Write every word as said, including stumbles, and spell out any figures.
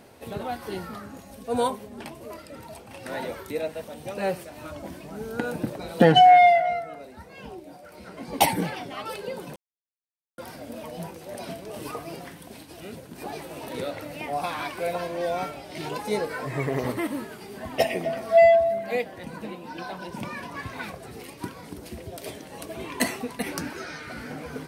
Kamu? Ayo, di rantai panjang. Tes. Tes. Wah, keren gua. Kecil. Eh,